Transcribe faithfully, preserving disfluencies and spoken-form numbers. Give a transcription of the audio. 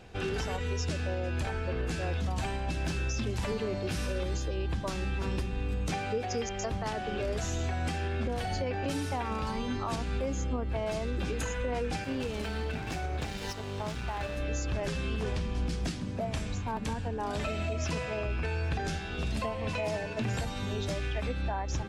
This office at the company dot com. Its review rating is eight point nine, which is the fabulous. The check-in time of this hotel is twelve p m The check-out time is twelve p m Pets are not allowed in this hotel. The hotel accepts major credit cards and